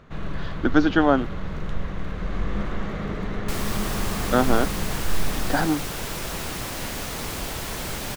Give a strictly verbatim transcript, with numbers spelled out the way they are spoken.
Depois eu te mando. Aham. Uhum. Cara...